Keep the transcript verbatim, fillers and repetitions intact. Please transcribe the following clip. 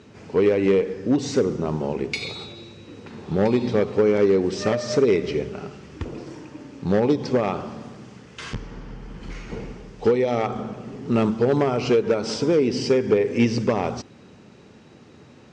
koja je usrdna molitva, molitva koja je usasređena, molitva koja nam pomaže da sve iz sebe izbaci